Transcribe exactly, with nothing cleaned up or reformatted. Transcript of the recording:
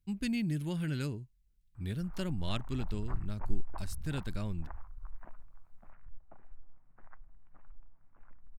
Company నిర్వహణలో నిరంతర మార్పులతో నాకు అస్థిరతగా ఉంది.